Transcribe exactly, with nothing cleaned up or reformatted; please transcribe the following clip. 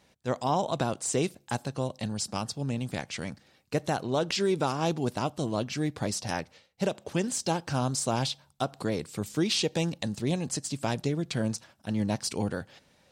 They're all about safe, ethical, and responsible manufacturing. Get that luxury vibe without the luxury price tag. Hit up quince.com slash upgrade for free shipping and three sixty-five day returns on your next order.